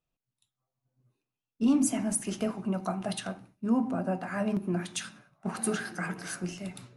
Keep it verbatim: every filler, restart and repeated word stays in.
Ийм сайхан сэтгэлтэй хүүхнийг гомдоочхоод юу бодоод аавынд нь очих бүх зүрх гаргах билээ.